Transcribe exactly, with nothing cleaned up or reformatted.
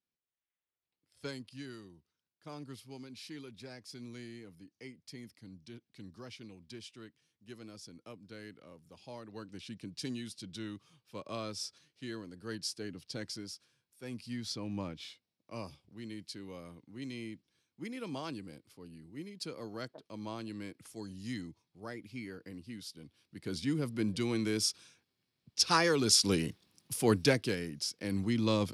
Thank you. Congresswoman Sheila Jackson Lee of the eighteenth Con- Congressional District, giving us an update of the hard work that she continues to do for us here in the great state of Texas. Thank you so much. Oh, we need to, uh, we need, we need a monument for you. We need to erect a monument for you right here in Houston, because you have been doing this tirelessly for decades, and we love